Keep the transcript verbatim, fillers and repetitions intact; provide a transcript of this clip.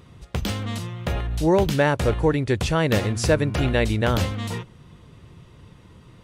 World map according to China in seventeen ninety-nine.